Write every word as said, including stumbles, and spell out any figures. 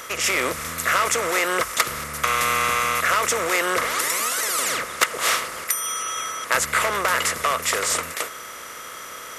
Teach you how to win. How to win as combat archers.